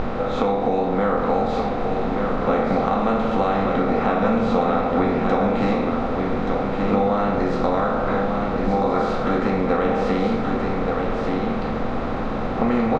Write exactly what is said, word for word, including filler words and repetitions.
so-called miracles, like Muhammad flying to the heavens on a winged donkey, Noah and his ark, Moses splitting the Red Sea, I mean, what